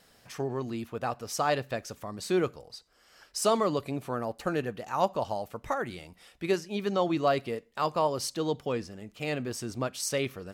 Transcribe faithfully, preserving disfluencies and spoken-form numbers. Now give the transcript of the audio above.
natural relief without the side effects of pharmaceuticals. Some are looking for an alternative to alcohol for partying, because even though we like it, alcohol is still a poison and cannabis is much safer than